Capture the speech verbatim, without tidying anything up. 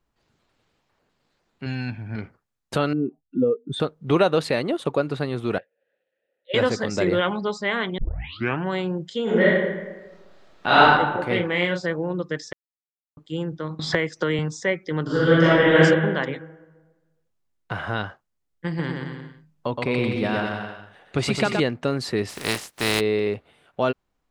Ujú. Son, lo, son, ¿dura doce años o cuántos años dura la Pero se- si secundaria? duramos doce años, duramos en kinder, Ah, después ok. primero, segundo, tercero, quinto, sexto y en séptimo, entonces lo llaman la secundaria. Ajá. Ujú. Ok, Ok, ya. ya. Pues sí Pues sí, cambia entonces, este, o